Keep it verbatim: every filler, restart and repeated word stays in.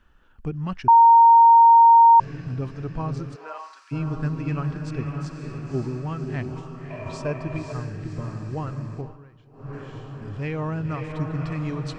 but much of and of the deposits known to be within the United States, over one half are said to be owned by one corporation. They are enough to continue its